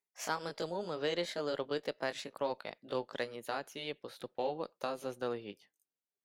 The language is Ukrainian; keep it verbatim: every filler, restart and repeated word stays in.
Саме тому ми вирішили робити перші кроки до українізації поступово та заздалегідь.